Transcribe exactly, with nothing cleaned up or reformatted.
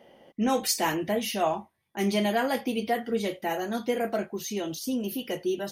No obstant això, en general l'activitat projectada no té repercussions significatives